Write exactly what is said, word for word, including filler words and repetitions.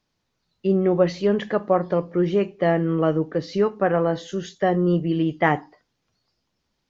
Innovacions que aporta el projecte en l'educació per a la sostenibilitat.